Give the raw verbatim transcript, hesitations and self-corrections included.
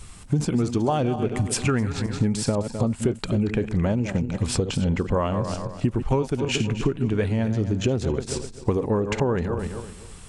Vincent was delighted, but considering himself unfit to undertake the management of such an enterprise, he proposed that it should be put into the hands of the Jesuits, or the Oratory.